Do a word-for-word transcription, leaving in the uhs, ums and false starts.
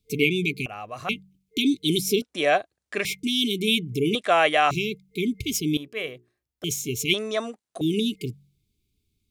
त्र्यम्बकरावः तम् अनुसृत्य कृष्णानदी द्रोणिकायाः कण्ठसमीपे तस्य सैन्यं कोणीकृत